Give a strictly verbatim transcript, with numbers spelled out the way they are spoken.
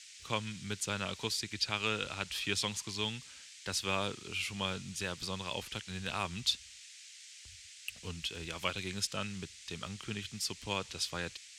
gekommen mit seiner Akustikgitarre, hat vier Songs gesungen. Das war schon mal ein sehr besonderer Auftakt in den Abend. Und äh, ja, weiter ging es dann mit dem angekündigten Support. Das war ja